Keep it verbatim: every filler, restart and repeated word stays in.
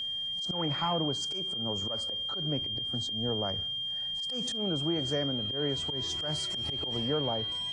It's knowing how to escape from those ruts that could make a difference in your life. Stay tuned as we examine the various ways stress can take over your life